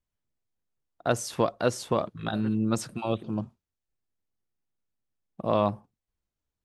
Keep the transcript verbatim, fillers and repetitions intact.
أسوأ أسوأ من مسك موت الم- اه